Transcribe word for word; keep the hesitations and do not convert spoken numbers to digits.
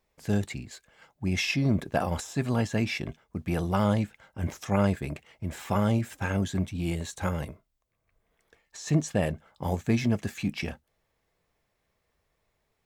thirties, we assumed that our civilization would be alive and thriving in five thousand years' time. Since then, our vision of the future